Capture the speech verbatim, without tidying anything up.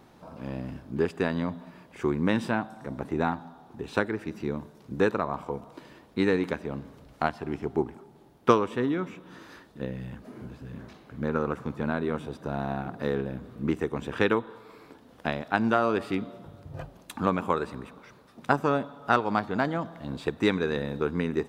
eh, de este año su inmensa capacidad de sacrificio, de trabajo y dedicación al servicio público. Todos ellos, eh, desde el primero de los funcionarios hasta el viceconsejero, eh, han dado de sí lo mejor de sí mismos. Hace algo más de un año, en septiembre de dos mil diecinueve,